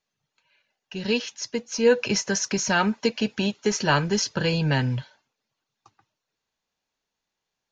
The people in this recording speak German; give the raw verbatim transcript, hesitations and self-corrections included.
Gerichtsbezirk ist das gesamte Gebiet des Landes Bremen.